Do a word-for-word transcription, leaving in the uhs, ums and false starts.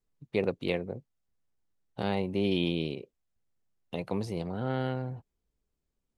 Pierdo, pierdo. Ay, di. Ay, ¿cómo se llama?